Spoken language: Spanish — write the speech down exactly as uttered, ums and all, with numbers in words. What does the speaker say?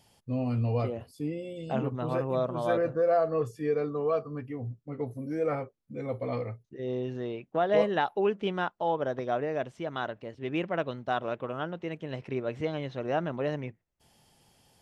No, el novato. que Sí, al yo mejor puse, y jugador puse novato. veterano, sí, era el novato, me equivo- me confundí de la, de la palabra. Sí, sí. ¿Cuál es Gua- la última obra de Gabriel García Márquez? Vivir para contarlo. El coronel no tiene quien la escriba. Cien años de soledad, Memorias de mi